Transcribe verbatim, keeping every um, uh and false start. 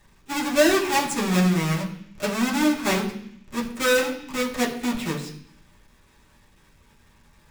He was a very handsome young man, of medium height, with firm, clear-cut features.